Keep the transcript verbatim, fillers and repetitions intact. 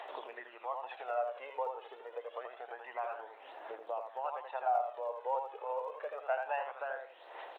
तो मेरे लिए बहुत मुश्किल आ रही थी, बहुत मुश्किल में तक पुलिस के बल्कि बहुत अच्छा लगा, बहुत उनका जो फैसला है मतलब